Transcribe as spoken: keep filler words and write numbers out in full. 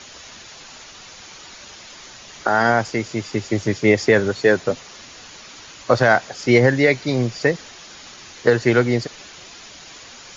Ah, sí, sí, sí, sí, sí, sí, es cierto, es cierto. O sea, si es el día quince del siglo quince,